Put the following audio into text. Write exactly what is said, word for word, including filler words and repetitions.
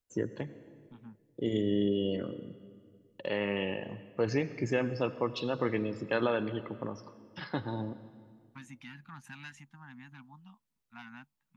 siete. Ujú. Y eh, pues sí, quisiera empezar por China porque ni siquiera la de México conozco. Pues si quieres conocer las siete maravillas del mundo, la verdad,